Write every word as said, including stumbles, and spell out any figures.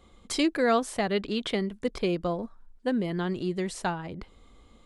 Two girls sat at each end of the table, the men on either side.